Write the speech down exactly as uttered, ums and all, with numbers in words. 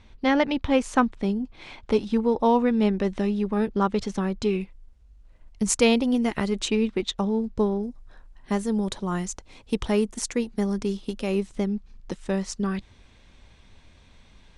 Now let me play something that you will all remember, though you won't love it as I do." And standing in the attitude which old Bull has immortalized, he played the street melody he gave them the first night.